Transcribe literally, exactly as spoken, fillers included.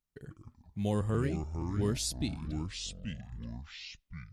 More hurry, More hurry worse speed. Worse speed. Worse speed.